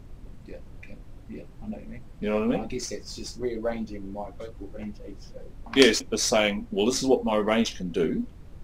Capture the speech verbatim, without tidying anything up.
Yeah, okay. Yeah, I know what you mean. You know what I mean? I guess it's just rearranging my vocal range. So. Yes, it's saying, well, this is what my range can do.